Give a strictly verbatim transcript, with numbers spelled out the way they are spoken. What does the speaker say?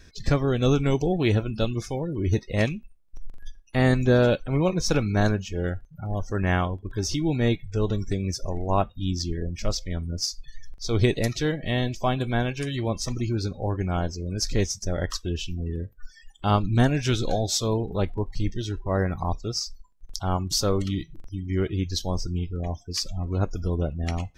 to cover another noble we haven't done before. We hit N, and uh, and we want to set a manager uh, for now, because he will make building things a lot easier, and trust me on this. So hit enter and find a manager. You want somebody who is an organizer. In this case, it's our expedition leader. Um, managers also, like bookkeepers, require an office. Um, so you, you view it, he just wants a meager office. Uh, we'll have to build that now.